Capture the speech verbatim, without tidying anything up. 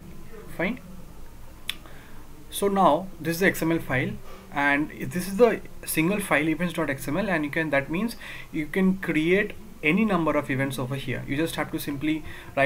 Fine. So now this is the X M L file, and this is the single file events.xml, and you can, that means you can create any number of events over here. You just have to simply write